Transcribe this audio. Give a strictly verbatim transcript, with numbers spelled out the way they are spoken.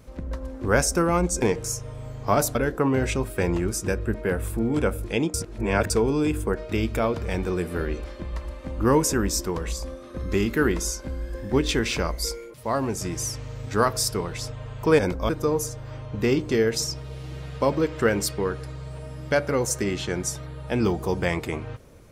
Restaurants and clinics, hospital commercial venues that prepare food of any kind solely for takeout and delivery. Grocery stores, bakeries, butcher shops, pharmacies, drugstores, clinics and hospitals, daycares, public transport, petrol stations, and local banking.